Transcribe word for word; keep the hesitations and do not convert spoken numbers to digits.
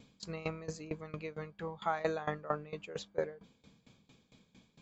Its name is even given to highland or nature spirit.